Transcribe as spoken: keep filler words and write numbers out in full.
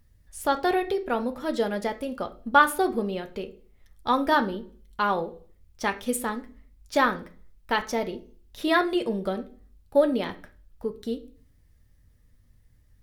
ସତରଟି ପ୍ରମୁଖ ଜନଜାତିଙ୍କ ବାସଭୂମି ଅଟେ - ଅଙ୍ଗାମି, ଆଓ, ଚାଖେସାଙ୍ଗ, ଚାଙ୍ଗ, କାଚାରୀ, ଖିଆମ୍ନିଉଙ୍ଗନ, କୋନ୍ୟାକ, କୁକି